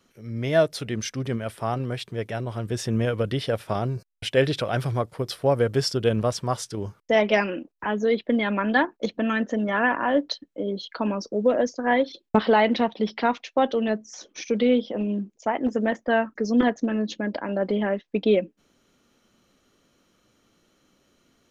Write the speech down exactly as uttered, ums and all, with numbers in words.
mehr zu dem Studium erfahren, möchten wir gerne noch ein bisschen mehr über dich erfahren. Stell dich doch einfach mal kurz vor, wer bist du denn, was machst du? Sehr gern. Also ich bin die Amanda, ich bin neunzehn Jahre alt, ich komme aus Oberösterreich, mache leidenschaftlich Kraftsport und jetzt studiere ich im zweiten Semester Gesundheitsmanagement an der D H F B G.